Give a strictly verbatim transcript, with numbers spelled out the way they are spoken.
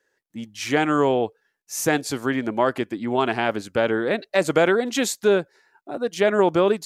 the general sense of reading the market that you want to have as better and as a better and just the uh, the general ability